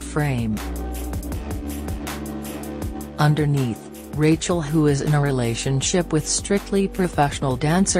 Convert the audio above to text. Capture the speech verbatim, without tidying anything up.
Frame. Underneath, Rachel, who is in a relationship with strictly professional dancer